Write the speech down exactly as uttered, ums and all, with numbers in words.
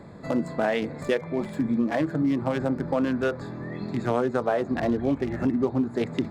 von zwei sehr großzügigen Einfamilienhäusern begonnen wird. Diese Häuser weisen eine Wohnfläche von über hundertsechzig